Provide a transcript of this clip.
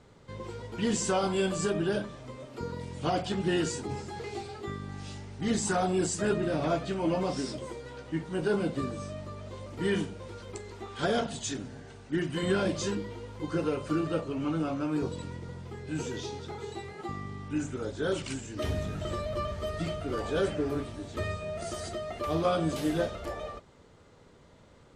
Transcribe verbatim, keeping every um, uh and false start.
Bir saniyenize bile hakim değilsiniz. Bir saniyesine bile hakim olamadığınız, hükmedemediğiniz bir hayat için, bir dünya için bu kadar fırıldak olmanın anlamı yok. Düz yaşayacağız. Düz duracağız, düz yürüyeceğiz. Dik duracağız, doğru gideceğiz. Allah'ın izniyle